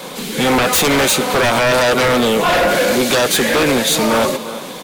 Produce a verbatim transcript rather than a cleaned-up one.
You know, my teammates who put a hard hat on, and we got to business, you know.